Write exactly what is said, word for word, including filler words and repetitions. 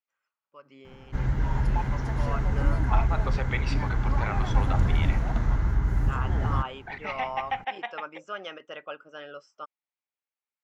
Un po' di popcorn. Ma tanto sai benissimo che porteranno solo da bere. Ah dai, però ho capito, ma bisogna mettere qualcosa nello stomaco.